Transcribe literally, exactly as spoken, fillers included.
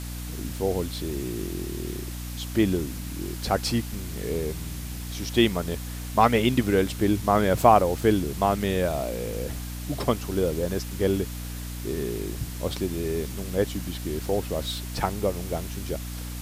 i forhold til spillet, taktikken, øh, systemerne. Meget mere individuelt spil, meget mere fart over feltet, meget mere øh, ukontrolleret, vil jeg næsten kalde det. Øh, også lidt øh, nogle atypiske forsvarstanker nogle gange, synes jeg.